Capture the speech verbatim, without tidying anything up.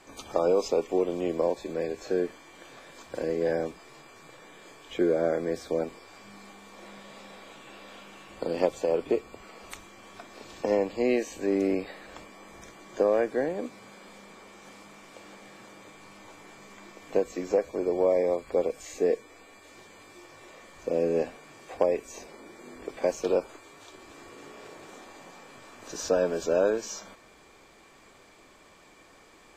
I also bought a new multimeter too, a um, true R M S one, and it helps out a bit. And here's the diagram. That's exactly the way I've got it set. So the plates, capacitor, it's the same as those.